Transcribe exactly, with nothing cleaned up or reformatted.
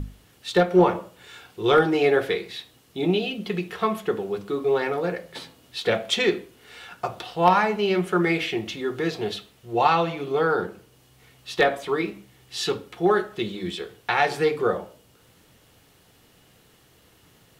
Step one, learn the interface. You need to be comfortable with Google Analytics. Step two, apply the information to your business while you learn. Step three, support the user as they grow.